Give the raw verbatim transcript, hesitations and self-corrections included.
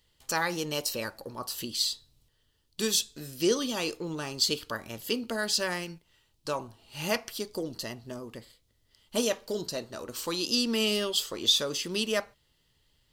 Taar je netwerk om advies. Dus wil jij online zichtbaar en vindbaar zijn, dan heb je content nodig. He, je hebt content nodig voor je e-mails, voor je social media.